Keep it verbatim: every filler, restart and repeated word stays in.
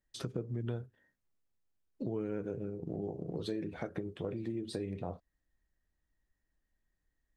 استفاد منها و... و... وزي الحاج متولي وزي العبد